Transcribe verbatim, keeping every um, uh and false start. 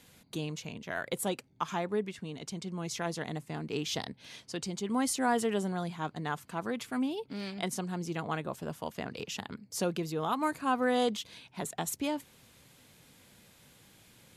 game changer. It's like a hybrid between a tinted moisturizer and a foundation. So tinted moisturizer doesn't really have enough coverage for me, mm. and sometimes you don't want to go for the full foundation. So it gives you a lot more coverage, has S P F